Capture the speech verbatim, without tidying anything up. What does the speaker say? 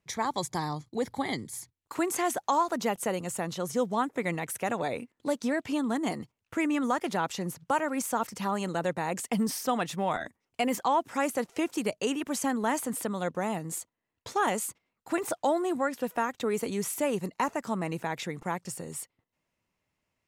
travel style with Quince. Quince has all the jet-setting essentials you'll want for your next getaway, like European linen, premium luggage options, buttery soft Italian leather bags, and so much more. And is all priced at fifty to eighty percent less than similar brands. Plus, Quince only works with factories that use safe and ethical manufacturing practices.